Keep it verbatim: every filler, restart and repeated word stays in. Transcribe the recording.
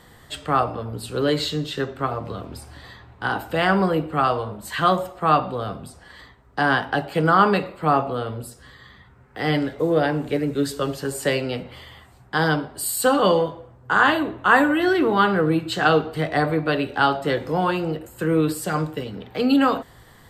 problems, relationship problems, uh, family problems, health problems, uh, economic problems, and oh, I'm getting goosebumps just saying it. Um, so I, I really want to reach out to everybody out there going through something. And you know,